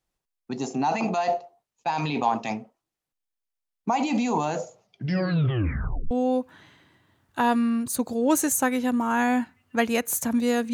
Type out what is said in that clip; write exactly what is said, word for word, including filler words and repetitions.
which is nothing but family bonding. My dear viewers, so, ähm, so groß ist, sage ich einmal, weil jetzt haben wir